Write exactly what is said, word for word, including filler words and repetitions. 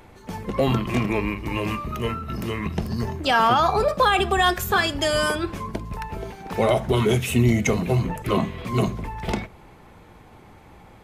Ya onu bari bıraksaydın. Bırakmam, hepsini yiyeceğim.